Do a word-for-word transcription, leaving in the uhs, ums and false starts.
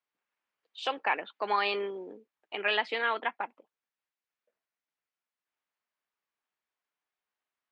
son caros, como en, en relación a otras partes.